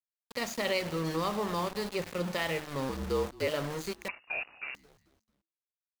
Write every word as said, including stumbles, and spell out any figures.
sarebbe un nuovo modo di affrontare il mondo e la musica